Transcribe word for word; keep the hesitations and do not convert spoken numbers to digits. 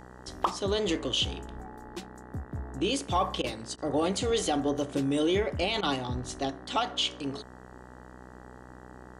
cylindrical shape. These pop cans are going to resemble the familiar anions that touch in